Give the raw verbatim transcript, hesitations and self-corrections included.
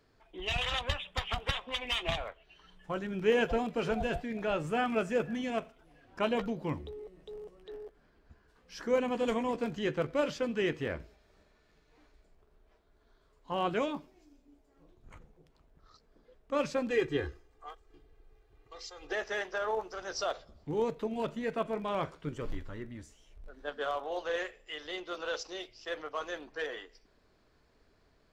Ja agradeço, përshëndes një minë herë. Faleminderit, unë përshëndes ty nga zemra, zjetë mirat, kale bukur. Shkojnë me telefonatën tjetër, përshëndetje. Alo? Përshëndetje. Përshëndetje, nderuar Drenicak. O, të mo tjeta për mara këtu në qatë tjeta, jemi jusi. Në Bihavulli, i lindu në Resnik, kemi banim në Pej.